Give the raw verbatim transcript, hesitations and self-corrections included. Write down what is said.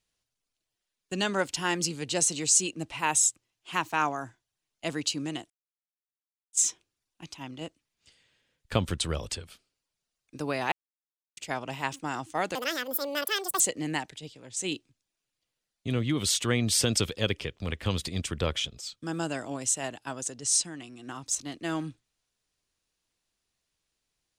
The number of times you've adjusted your seat in the past half hour every two minutes. I timed it. Comfort's relative. The way I traveled a half mile farther than I have in the same amount of time just sitting in that particular seat. You know, you have a strange sense of etiquette when it comes to introductions. My mother always said I was a discerning and obstinate gnome.